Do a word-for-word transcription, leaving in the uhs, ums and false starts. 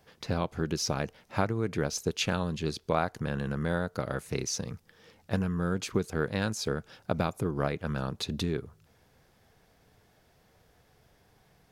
to help her decide how to address the challenges Black men in America are facing, and emerged with her answer about the right amount to do.